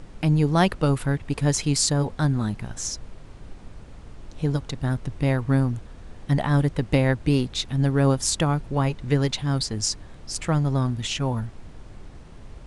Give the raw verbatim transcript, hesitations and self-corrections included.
And you like Beaufort because he's so unlike us." He looked about the bare room, and out at the bare beach and the row of stark white village houses strung along the shore.